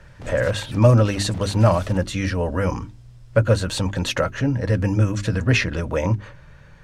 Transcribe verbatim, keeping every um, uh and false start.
Paris, Mona Lisa was not in its usual room. Because of some construction, it had been moved to the Richelieu wing,